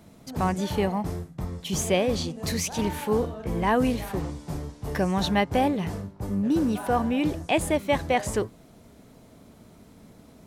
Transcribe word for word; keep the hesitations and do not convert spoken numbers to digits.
C'est pas indifférent. Tu sais, j'ai tout ce qu'il faut là où il faut. Comment je m'appelle ? Mini Formule S F R Perso.